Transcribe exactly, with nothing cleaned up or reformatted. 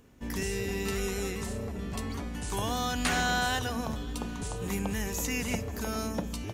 போனாலும் நின்னு சிரிக்கும்